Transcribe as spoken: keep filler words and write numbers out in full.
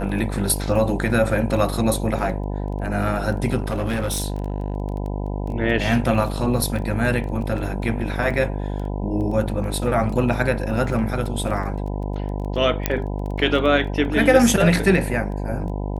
اللي ليك في الاستيراد وكده، فانت اللي هتخلص كل حاجه. انا هديك الطلبيه بس. يعني ماشي. انت اللي هتخلص من الجمارك، وانت اللي هتجيب لي الحاجه، وهتبقى مسؤول عن كل حاجه لغايه لما الحاجه توصل عندي. طيب حلو كده بقى، اكتب لي احنا كده مش الليستة. هنختلف يعني، فاهم؟